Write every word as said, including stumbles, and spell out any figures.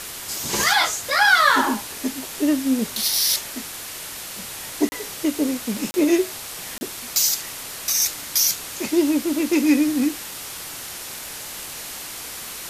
Basta!